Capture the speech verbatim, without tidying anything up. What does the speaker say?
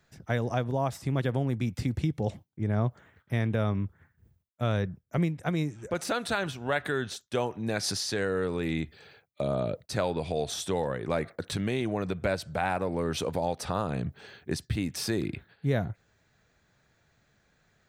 I, I've lost too much. I've only beat two people, you know? And, um, uh, I mean, I mean, but sometimes records don't necessarily, uh, tell the whole story. Like, to me, one of the best battlers of all time is Pete C. Yeah.